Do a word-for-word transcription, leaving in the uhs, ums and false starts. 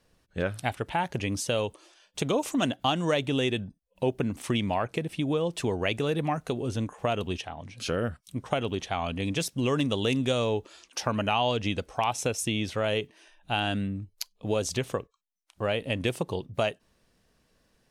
Yeah. After packaging. So to go from an unregulated open free market, if you will, to a regulated market was incredibly challenging. Sure. Incredibly challenging. And just learning the lingo, terminology, the processes, right, um, was different, right, and difficult. But